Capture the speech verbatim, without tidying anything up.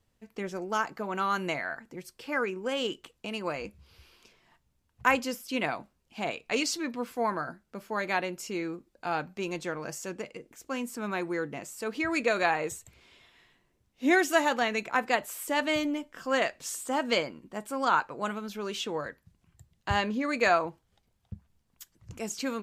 There's a lot going on there. There's Carrie Lake. Anyway, I just, you know, hey, I used to be a performer before I got into uh, being a journalist. So that explains some of my weirdness. So here we go, guys. Here's the headline. I've got seven clips. Seven. That's a lot, but one of them is really short. Um, here we go. Guys, two of them